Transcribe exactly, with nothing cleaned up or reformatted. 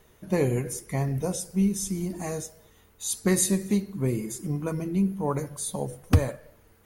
Methods can thus be seen as specific ways implementing product software.